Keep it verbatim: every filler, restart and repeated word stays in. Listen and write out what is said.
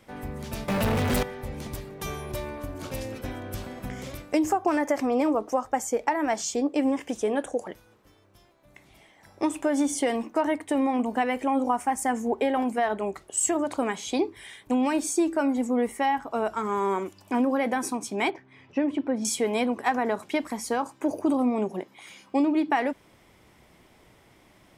Une fois qu'on a terminé, on va pouvoir passer à la machine et venir piquer notre ourlet. On se positionne correctement, donc avec l'endroit face à vous et l'envers, donc sur votre machine. Donc moi ici, comme j'ai voulu faire euh, un, un ourlet d'un centimètre, je me suis positionnée donc à valeur pied presseur pour coudre mon ourlet. On n'oublie pas le